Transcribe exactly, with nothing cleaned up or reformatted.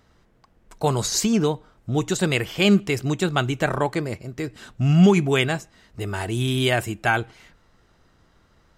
conocido muchos emergentes, muchas banditas rock emergentes muy buenas, de Marías y tal.